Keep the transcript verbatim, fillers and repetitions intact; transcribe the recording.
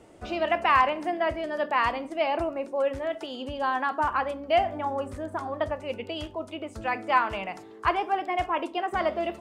പക്ഷെ ഇവരുടെ പാരൻസ് എന്താ ചെയ്യുന്നത്, പാരൻസ് വേറെ റൂമിൽ പോയിരുന്ന് ടി വി കാണാം. അപ്പോൾ അതിൻ്റെ നോയ്സ് സൗണ്ട് ഒക്കെ കേട്ടിട്ട് ഈ കുട്ടി ഡിസ്ട്രാക്റ്റ് ആവണേണ്. അതേപോലെ തന്നെ പഠിക്കുന്ന സ്ഥലത്ത് ഒരു